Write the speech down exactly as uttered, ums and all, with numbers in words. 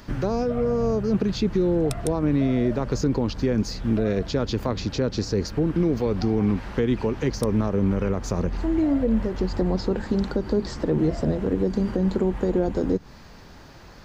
Dar, în principiu, oamenii, dacă sunt conștienți de ceea ce fac și ceea ce se expun, nu văd un pericol extraordinar în relaxare. Sunt binevenite aceste măsuri, fiindcă toți trebuie să ne pregătim pentru o perioadă de